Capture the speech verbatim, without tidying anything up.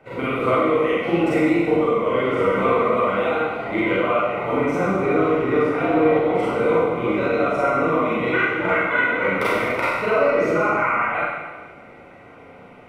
Menurut kami punto y poco provecho sobre todo por la mañana y prepárate. Comenzamos de nuevo videos algo como sorteo y unidad de lanzar nuevamente. Te lo voy a mencionar.